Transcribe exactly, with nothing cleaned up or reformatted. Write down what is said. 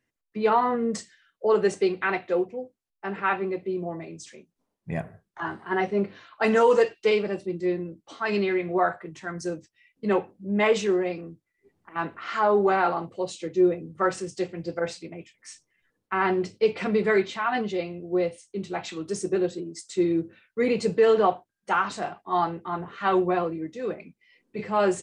beyond all of this being anecdotal and having it be more mainstream. Yeah. Um, and I think, I know that David has been doing pioneering work in terms of, you know, measuring um, how well An Post are doing versus different diversity matrix. And it can be very challenging with intellectual disabilities to really to build up data on, on how well you're doing, because